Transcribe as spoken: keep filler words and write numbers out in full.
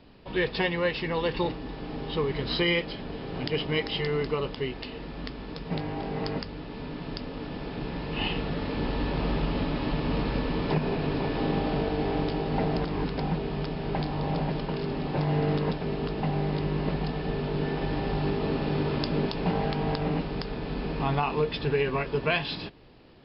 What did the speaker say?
The attenuation a little so we can see it, and just make sure we've got a peak. And that looks to be about the best.